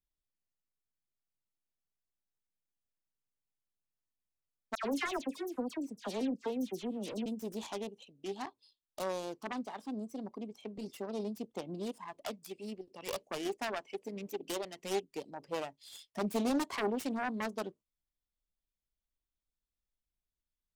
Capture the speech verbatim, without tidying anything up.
طب أنتِ على فكرة أنتِ ممكن تستغلّي الpoint دي بما إن أنتِ دي حاجة بتحبيها، آآ طبعًا أنتِ عارفة إن أنتِ لمّا تكوني بتحبي الشغل اللي أنتِ بتعمليه، فهتأدّي فيه بطريقة كويسة وهتحسّي إن أنتِ جايبة نتايج مبهرة، فأنتِ ليه ما تحاوليش إن هو مصدر